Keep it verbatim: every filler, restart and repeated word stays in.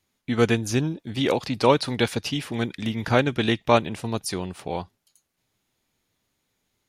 Über den Sinn wie auch die Deutung der Vertiefungen liegen keine belegbaren Informationen vor.